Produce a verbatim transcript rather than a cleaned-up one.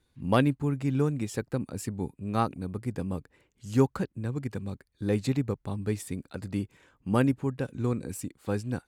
ꯃꯅꯤꯄꯨꯔꯒꯤ ꯂꯣꯟꯒꯤ ꯁꯛꯇꯝ ꯑꯁꯤꯕꯨ ꯉꯥꯛꯅꯕꯒꯤꯗꯃꯛ ꯌꯣꯛꯈꯠꯅꯕꯒꯤꯗꯃꯛ ꯂꯩꯖꯔꯤꯕ ꯄꯥꯝꯕꯩꯁꯤꯡ ꯑꯗꯨꯗꯤ ꯃꯅꯤꯄꯨꯔꯗ ꯂꯣꯟ ꯑꯁꯤ ꯐꯖꯅ